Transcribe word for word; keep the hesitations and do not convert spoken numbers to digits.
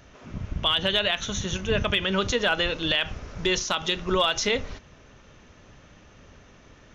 পাঁচ হাজার একশো ছেষট্টি টাকা পেমেন্ট হচ্ছে যাদের ল্যাব বেস সাবজেক্টগুলো আছে।